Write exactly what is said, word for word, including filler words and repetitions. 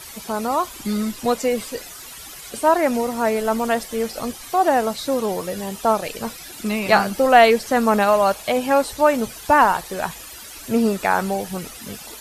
sanoa. Mm. Mutta siis sarjamurhaajilla monesti just on todella surullinen tarina. Niin ja on. Tulee just semmoinen olo, että ei he olisi voinut päätyä mihinkään muuhun